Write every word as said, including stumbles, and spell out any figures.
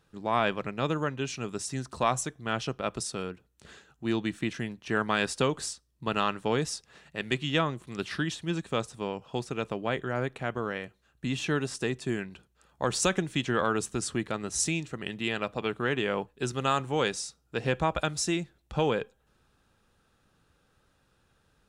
live on another rendition of the Scenes Classic mashup episode. We will be featuring Jeremiah Stokes, Manon Voice, and Mickey Young from the Triche Music Festival hosted at the White Rabbit Cabaret. Be sure to stay tuned. Our second featured artist this week on The Scene from Indiana Public Radio is Manon Voice, the hip-hop M C, poet,